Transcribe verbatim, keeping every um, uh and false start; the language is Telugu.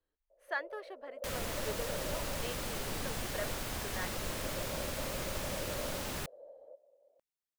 సంతోషభరితమైన హృదయంతో నేను మీ ఇంట్లోకి ప్రవేశిస్తున్నాను.